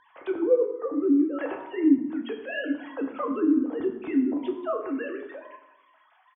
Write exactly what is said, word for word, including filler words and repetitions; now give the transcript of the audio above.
The world from the United States to Japan and from the United Kingdom to South America.